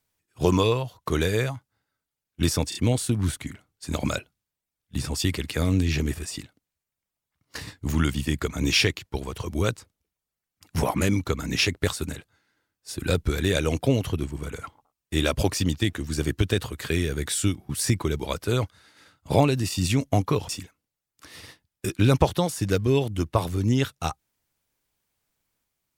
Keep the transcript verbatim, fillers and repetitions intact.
Remords, colère, les sentiments se bousculent, c'est normal. Licencier quelqu'un n'est jamais facile. Vous le vivez comme un échec pour votre boîte, voire même comme un échec personnel. Cela peut aller à l'encontre de vos valeurs. Et la proximité que vous avez peut-être créée avec ceux ou ses collaborateurs rend la décision encore difficile. L'important, c'est d'abord de parvenir à